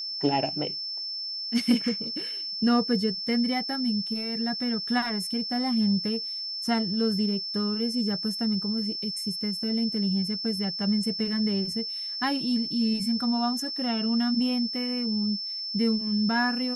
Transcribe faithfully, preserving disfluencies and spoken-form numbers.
claramente. No, pues yo tendría también que verla, pero claro, es que ahorita la gente, o sea, los directores y ya pues también como si existe esto de la inteligencia, pues ya también se pegan de eso. Ay, y, y dicen cómo vamos a crear un ambiente de un, de un barrio